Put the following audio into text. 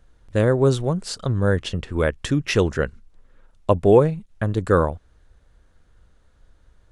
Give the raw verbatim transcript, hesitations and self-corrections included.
There was once a merchant who had two children, a boy and a girl.